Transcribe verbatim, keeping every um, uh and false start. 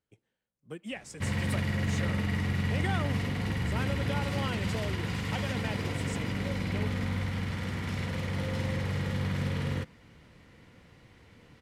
But yes, it's, it's like, sure. There you go. Sign on the dotted line. It's all you. I gotta imagine it's the same. Don't, don't